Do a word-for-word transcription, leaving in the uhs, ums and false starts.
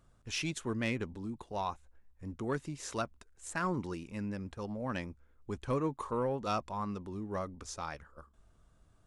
The sheets were made of blue cloth, and Dorothy slept soundly in them till morning, with Toto curled up on the blue rug beside her.